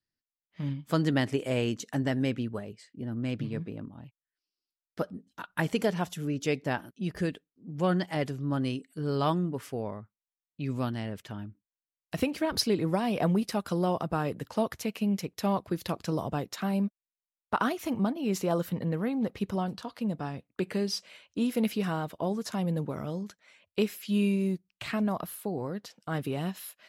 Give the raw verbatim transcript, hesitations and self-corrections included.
mm. fundamentally age, and then maybe weight, you know, maybe mm-hmm. your B M I. But I think I'd have to rejig that. You could run out of money long before you run out of time. I think you're absolutely right. And we talk a lot about the clock ticking, TikTok. We've talked a lot about time. But I think money is the elephant in the room that people aren't talking about. Because even if you have all the time in the world, if you cannot afford I V F,